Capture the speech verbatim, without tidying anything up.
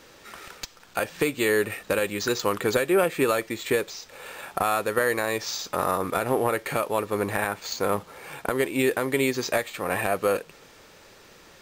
I figured that I'd use this one because I do actually like these chips. Uh, they're very nice. Um, I don't want to cut one of them in half, so I'm gonna use, I'm gonna use this extra one I have. But